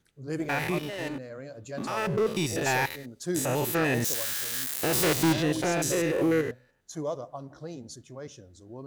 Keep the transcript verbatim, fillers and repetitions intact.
living in an unclean area, a Gentile area, also in the tomb, also unclean, to other unclean situations, a woman